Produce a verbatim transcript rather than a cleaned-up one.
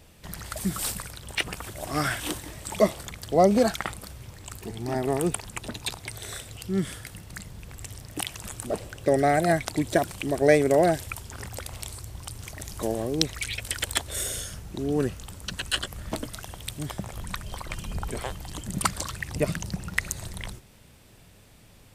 À, ô, quăng kia nè. Mà rồi. Bắt tàu ná nha, cùi chập mặc lên vào đó nè. Có u này. Dạ.